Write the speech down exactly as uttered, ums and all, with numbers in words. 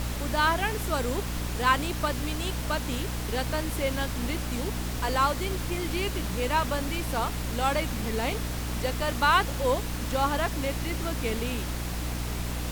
उदाहरण स्वरूप रानी पद्मिनीक पति रतन सेनक मृत्यु अलाउद्दीन खिलजीक घेराबंदी सँ लड़ैत भेलनि, जकर बाद ओ जौहरक नेतृत्व केलीह।